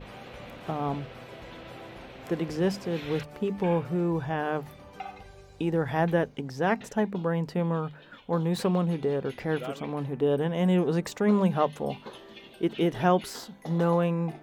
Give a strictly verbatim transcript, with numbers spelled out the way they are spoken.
um, that existed with people who have either had that exact type of brain tumor or knew someone who did or cared for someone who did, and, and it was extremely helpful. It, it helps knowing